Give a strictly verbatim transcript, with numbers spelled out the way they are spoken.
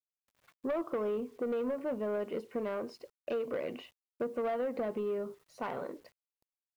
Locally, the name of the village is pronounced Abridge, with the letter W silent.